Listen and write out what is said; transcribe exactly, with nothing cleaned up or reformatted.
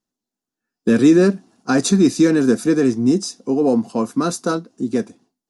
The Reader ha hecho ediciones de Friedrich Nietzsche, Hugo von Hofmannsthal y Goethe.